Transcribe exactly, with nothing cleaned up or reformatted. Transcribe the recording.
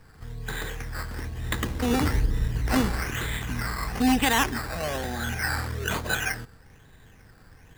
Can you get up?